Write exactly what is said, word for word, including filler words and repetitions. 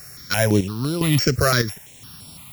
I was really surprised